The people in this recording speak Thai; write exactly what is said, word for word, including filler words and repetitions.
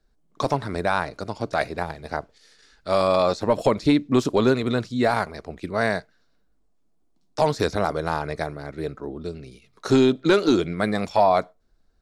ก็ต้องทำให้ได้ก็ต้องเข้าใจให้ได้นะครับเอ่อสำหรับคนที่รู้สึกว่าเรื่องนี้เป็นเรื่องที่ยากเนี่ยผมคิดว่าต้องเสียสละเวลาในการมาเรียนรู้เรื่องนี้คือเรื่องอื่นมันยังพอ